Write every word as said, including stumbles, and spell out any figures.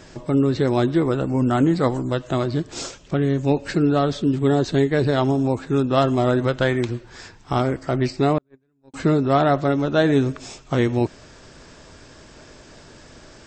આપણનું છે વાંચજો બધા, બહુ નાની ચોપડ બતાવે છે, પણ એ મોક્ષનું દ્વાર જુના સ્વામી કહે છે આમાં મોક્ષનું દ્વાર મહારાજ બતાવી દીધું. આ વિષ્ણુ મોક્ષનું દ્વાર આપણને બતાવી દીધું. હવે મોક્ષ